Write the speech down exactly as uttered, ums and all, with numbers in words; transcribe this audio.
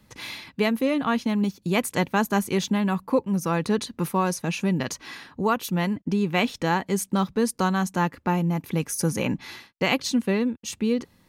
Wir empfehlen euch nämlich jetzt etwas, das ihr schnell noch gucken solltet, bevor es verschwindet. Watchmen, die Wächter, ist noch bis Donnerstag bei Netflix zu sehen. Der Actionfilm spielt